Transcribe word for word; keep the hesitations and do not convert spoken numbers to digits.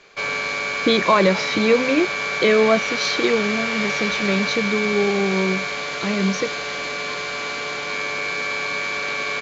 E, olha, filme, eu assisti um recentemente do. Ai, eu não sei